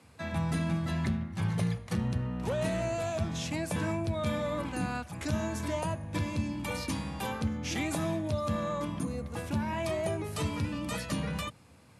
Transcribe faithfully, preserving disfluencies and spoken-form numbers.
Well, she's the one that goes that beat. She's the one with the flying feet.